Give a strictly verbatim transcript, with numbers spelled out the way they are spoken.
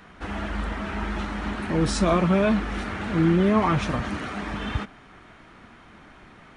وسعرها مية وعشرة.